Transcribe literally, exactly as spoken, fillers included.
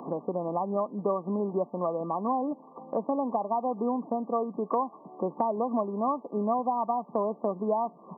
ofrecer en el año dos mil diecinueve. Manuel es el encargado de un centro hípico que está en Los Molinos y no da abasto estos días